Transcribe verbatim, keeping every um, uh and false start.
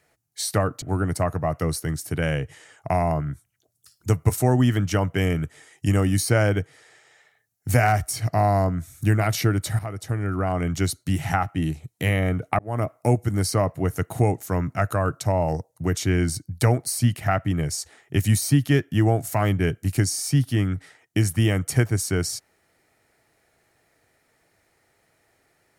start. We're going to talk about those things today. Um, the before we even jump in, you know, you said that um, you're not sure to t- how to turn it around and just be happy. And I want to open this up with a quote from Eckhart Tolle, which is, "Don't seek happiness. If you seek it, you won't find it, because seeking is the antithesis."